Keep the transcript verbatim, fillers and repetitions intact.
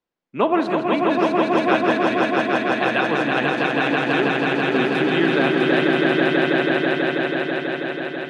Nobody's going to beat those guys. And that was in nineteen ninety-two, two years after that.